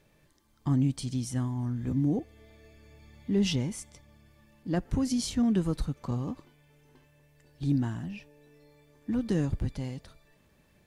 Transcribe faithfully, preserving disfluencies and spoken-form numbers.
en utilisant le mot, le geste, la position de votre corps, l'image, l'odeur peut-être,